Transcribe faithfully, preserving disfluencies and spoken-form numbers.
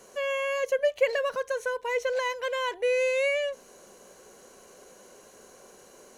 เอ๊ะฉันไม่คิดเลยว่าเขาจะเซอร์ไพรส์ฉันแรงขนาดนี้